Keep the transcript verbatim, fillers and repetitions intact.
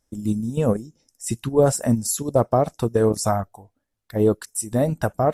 linioj situas en suda parto de Osako kaj okcidenta parto